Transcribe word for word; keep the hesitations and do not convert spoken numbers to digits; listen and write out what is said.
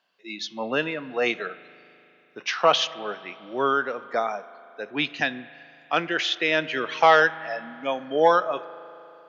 These millennium later, the trustworthy Word of God, that we can understand your heart and know more of